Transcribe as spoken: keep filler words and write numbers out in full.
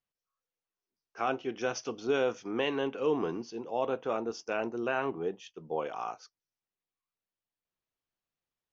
“Can't you just observe men and omens in order to understand the language?” the boy asked.